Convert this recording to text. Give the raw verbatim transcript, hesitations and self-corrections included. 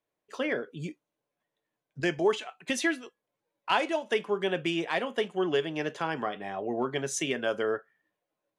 clear. You, the abortion, because here's the, I don't think we're going to be, I don't think we're living in a time right now where we're going to see another